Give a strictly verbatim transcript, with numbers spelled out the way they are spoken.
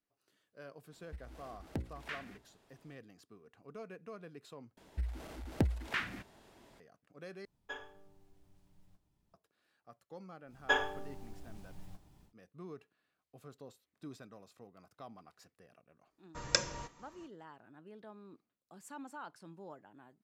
och försöker ta, ta fram liksom ett medlingsbud. Och då är det, då är det liksom... Och det är det att, att kommer den här förlikningsnämnden med ett bud och förstås tusen dollars frågan att kan man acceptera det då? Mm. Vad vill lärarna? Vill de samma sak som vårdarna?